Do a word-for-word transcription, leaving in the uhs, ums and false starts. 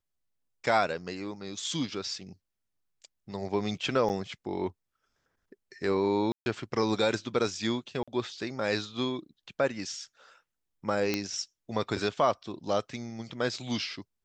Cara, meio, meio sujo, assim. Não vou mentir, não. Tipo, eu já fui pra lugares do Brasil que eu gostei mais do que Paris. Mas uma coisa é fato, lá tem muito mais luxo.